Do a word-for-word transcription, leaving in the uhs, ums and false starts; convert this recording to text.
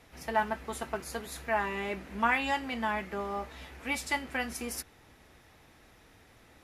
Salamat po sa pag-subscribe. Marion Minardo, Christian Francisco,